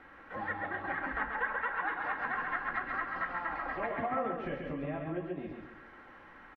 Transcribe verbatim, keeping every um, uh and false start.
It's all parlor chick from the Aborigines.